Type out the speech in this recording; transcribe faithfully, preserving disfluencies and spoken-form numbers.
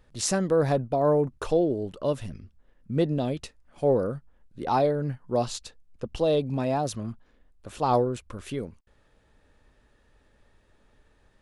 December had borrowed cold of him. Midnight, horror, the iron, rust, the plague, miasma, the flowers, perfume.